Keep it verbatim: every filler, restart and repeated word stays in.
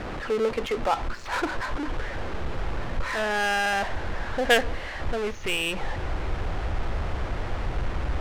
Can we make a jukebox? uh, let me see.